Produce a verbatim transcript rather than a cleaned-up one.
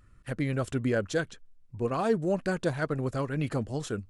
happy enough to be abject, but I want that to happen without any compulsion.